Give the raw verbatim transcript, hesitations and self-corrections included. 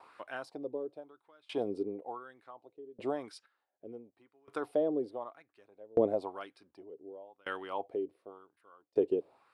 asking the bartender questions and ordering complicated drinks. And then people with their families going, I get it. Everyone has a right to do it. We're all there. We all paid for, for our ticket.